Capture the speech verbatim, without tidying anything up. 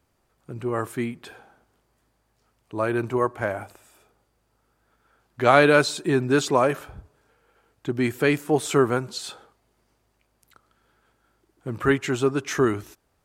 unto our feet, light unto our path. Guide us in this life to be faithful servants and preachers of the truth